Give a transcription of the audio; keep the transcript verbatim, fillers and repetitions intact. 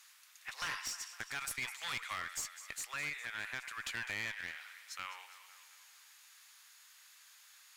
At last! I've got us the employee cards. It's late and I have to return to Andrea, so...